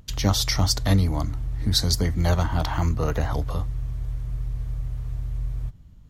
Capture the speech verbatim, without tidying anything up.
Just trust anyone who says they've never had Hamburger Helper.